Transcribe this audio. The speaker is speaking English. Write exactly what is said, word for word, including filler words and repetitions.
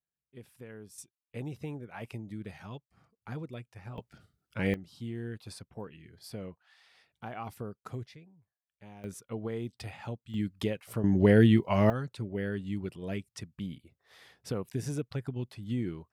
If there's anything that I can do to help, I would like to help. I am here to support you. So I offer coaching as a way to help you get from where you are to where you would like to be. So if this is applicable to you,